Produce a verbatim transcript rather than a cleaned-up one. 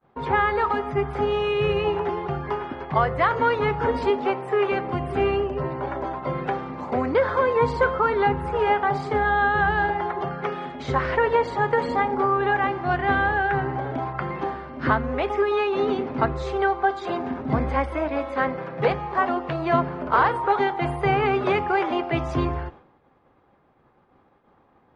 چند قطوطی آدمای کوچیک توی بوتی، خونه های شکلاتی قشنگ، شهرهای شاد و شنگول و رنگ و رنگ، همه توی این پاچین و باچین منتظرتن، بپر و بیا از باغ قصه یه گلی بچین.